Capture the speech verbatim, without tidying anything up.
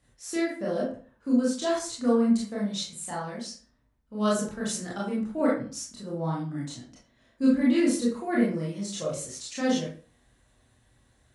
Sir Philip, who was just going to furnish his cellars, was a person of importance to the wine merchant, who produced accordingly his choicest treasure.